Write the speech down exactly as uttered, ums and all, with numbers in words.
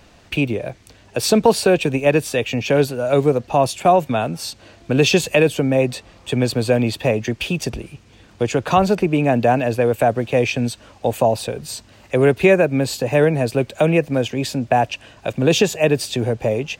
Pedia. A simple search of the edit section shows that over the past twelve months, malicious edits were made to Miz Mazzoni's page repeatedly, which were constantly being undone as they were fabrications or falsehoods. It would appear that Mister Heron has looked only at the most recent batch of malicious edits to her page